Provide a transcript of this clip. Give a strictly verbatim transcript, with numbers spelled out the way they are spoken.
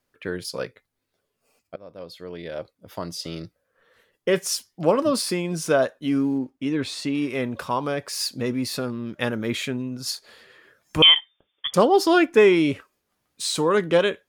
characters. Like, I thought that was really a, a fun scene. It's one of those scenes that you either see in comics, maybe some animations, but it's almost like they sort of get it